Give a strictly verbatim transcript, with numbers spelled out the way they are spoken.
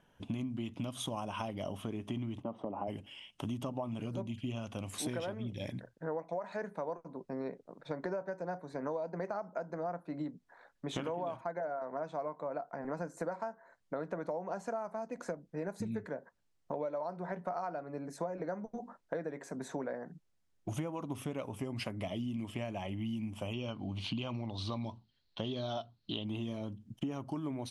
اتنين بيتنافسوا على حاجة أو فرقتين بيتنافسوا على حاجة. فدي طبعا الرياضة دي بالظبط. فيها تنافسية وكمان شديدة يعني. هو الحوار حرفة برضه يعني، عشان كده فيها تنافس يعني، هو قد ما يتعب قد ما يعرف يجيب. مش اللي كده هو كده. حاجة مالهاش علاقة، لا يعني مثلا السباحة لو انت بتعوم أسرع فهتكسب، هي نفس مم. الفكرة. هو لو عنده حرفة أعلى من السواق اللي جنبه هيقدر يكسب بسهولة يعني. وفيها برضه فرق وفيها مشجعين وفيها لاعبين، فهي وليها منظمة. فهي يعني هي فيها كل